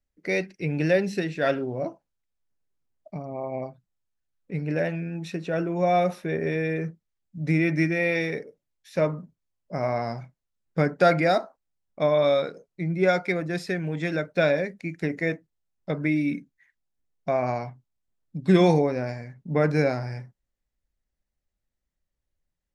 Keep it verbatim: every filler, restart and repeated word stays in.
Cricket England से चालू हुआ। आ, इंग्लैंड से चालू हुआ, फिर धीरे धीरे सब आ, बढ़ता गया। और इंडिया की वजह से मुझे लगता है कि क्रिकेट अभी आ, ग्रो हो रहा है, बढ़ रहा है।